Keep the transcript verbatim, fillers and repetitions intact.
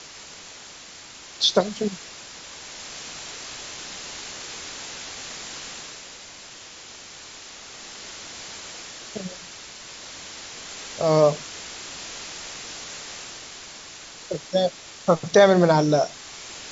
تشتغل فين؟ اه. فبتع- فبتعمل من على